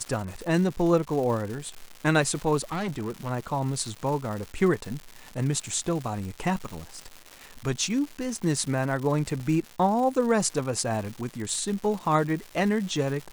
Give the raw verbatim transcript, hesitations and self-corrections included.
done it, and the political orators, and I suppose I do it when I call Missus Bogart a Puritan and Mister Stowbody a capitalist. But you businessmen are going to beat all the rest of us at it with your simple-hearted, energetic,